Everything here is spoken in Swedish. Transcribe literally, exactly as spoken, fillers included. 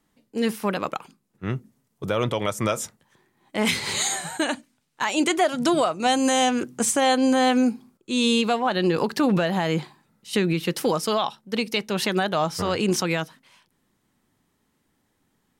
Nu får det vara bra. Mm. Och det har du inte ångrat sedan dess? Nej, inte där och då, men eh, sen eh, i, vad var det nu, oktober här tjugo tjugotvå, så ja, drygt ett år senare då, så mm. insåg jag att